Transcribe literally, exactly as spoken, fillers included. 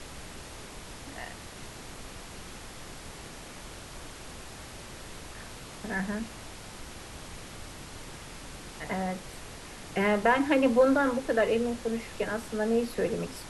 Aha, evet. Ee, ben hani bundan bu kadar emin konuşurken aslında neyi söylemek istiyorum?